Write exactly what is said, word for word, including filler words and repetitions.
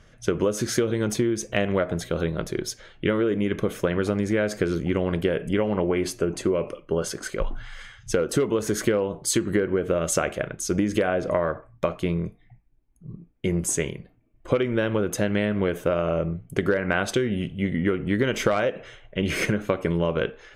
So ballistic skill hitting on twos and weapon skill hitting on twos. You don't really need to put flamers on these guys because you don't want to get you don't want to waste the two up ballistic skill. So two up ballistic skill, super good with uh, side cannons. So these guys are fucking insane. Putting them with a ten man with um, the Grandmaster, you, you you're, you're gonna try it and you're gonna fucking love it.